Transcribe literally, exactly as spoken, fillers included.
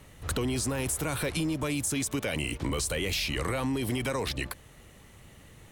Кто не знает страха и не боится испытаний. Настоящий рамный внедорожник.